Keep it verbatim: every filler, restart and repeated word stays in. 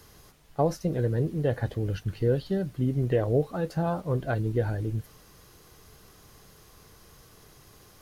Aus den Elementen der katholischen Kirche blieben der Hochaltar und einige Heiligenfresken.